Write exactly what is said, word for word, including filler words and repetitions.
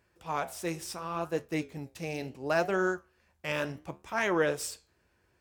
pots, they saw that they contained leather and papyrus,